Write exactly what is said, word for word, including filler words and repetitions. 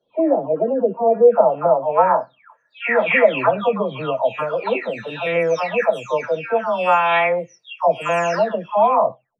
ผู้ใหญ่ก็น่าจะชอบด้วยซ้ำเพราะว่าผู้ใหญ่ที่อยู่บ้านก็เบื่อออกมาว่าเอ๊ะเหมือนเป็นทะเลเขาให้แต่งตัวเป็นเสื้อฮาวายออกมาน่าจะชอบ